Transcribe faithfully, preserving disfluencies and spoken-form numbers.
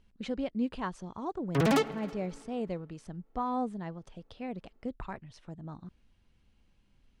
We shall be at Newcastle all the winter, and I dare say there will be some balls, and I will take care to get good partners for them all.